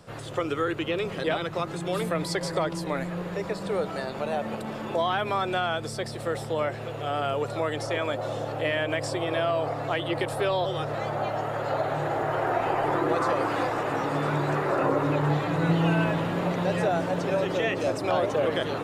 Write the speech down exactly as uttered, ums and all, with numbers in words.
From the very beginning, at yep. nine o'clock this morning? From six o'clock this morning. Take us through it, man. What happened? Well, I'm on uh, the sixty-first floor uh, with Morgan Stanley, and next thing you know, I, you could feel... Hold on. What's up? That's, uh, that's military. That's military. Okay.